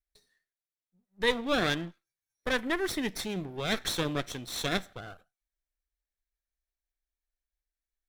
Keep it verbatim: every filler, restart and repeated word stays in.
They won, but I've never seen a team lack so much in softball.